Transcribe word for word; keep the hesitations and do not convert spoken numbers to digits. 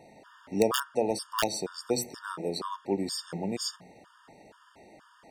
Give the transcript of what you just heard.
llevat de les places destinades a la policia municipal.